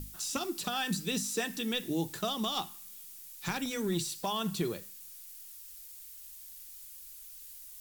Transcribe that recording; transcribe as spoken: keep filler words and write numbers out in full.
sometimes this sentiment will come up. How do you respond to it?